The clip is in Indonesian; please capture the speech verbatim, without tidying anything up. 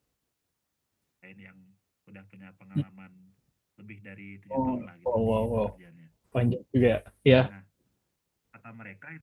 Lain yang udah punya pengalaman lebih dari tujuh oh, tahun lah gitu. Oh, wow, wow. Panjang juga, ya. Nah, kata mereka